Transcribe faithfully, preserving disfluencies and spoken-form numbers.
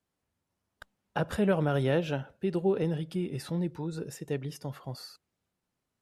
Après leur mariage, Pedro Henrique et son épouse s'établissent en France.